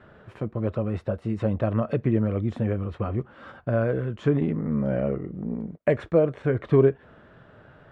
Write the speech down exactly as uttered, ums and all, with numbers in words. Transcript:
w Powiatowej Stacji Sanitarno-Epidemiologicznej we Wrocławiu, czyli ekspert, który